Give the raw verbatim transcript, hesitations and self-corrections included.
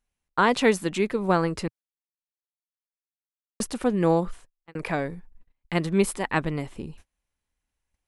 I chose the Duke of Wellington, Christopher North and Co, and Mister Abernethy.